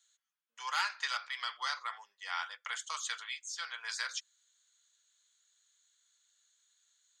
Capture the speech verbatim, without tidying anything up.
Durante la Prima Guerra Mondiale prestò servizio nell'esercito